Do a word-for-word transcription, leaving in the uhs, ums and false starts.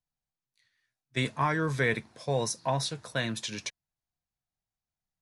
The Ayurvedic pulse also claims to determine